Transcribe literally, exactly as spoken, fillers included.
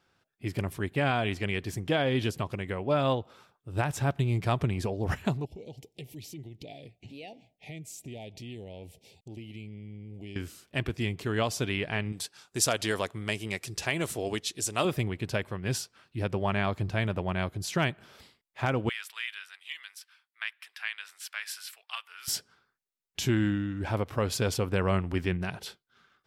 He's going to freak out. He's going to get disengaged. It's not going to go well. That's happening in companies all around the world every single day. Yep. Hence the idea of leading with empathy and curiosity, and this idea of like making a container for, which is another thing we could take from this. You had the one hour container, the one hour constraint. How do we as leaders and humans make containers and spaces for others to have a process of their own within that?